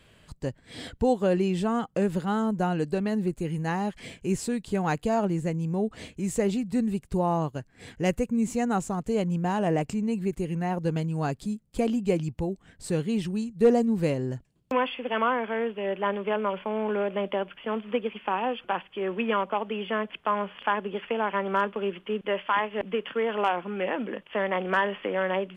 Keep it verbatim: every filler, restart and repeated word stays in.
Pour les gens œuvrant dans le domaine vétérinaire et ceux qui ont à cœur les animaux, il s'agit d'une victoire. La technicienne en santé animale à la clinique vétérinaire de Maniwaki, Kali Galipo, se réjouit de la nouvelle. Moi, je suis vraiment heureuse de, de la nouvelle, dans le fond, là, de l'interdiction du dégriffage, parce que oui, il y a encore des gens qui pensent faire dégriffer leur animal pour éviter de faire détruire leurs meubles. C'est un animal, c'est un être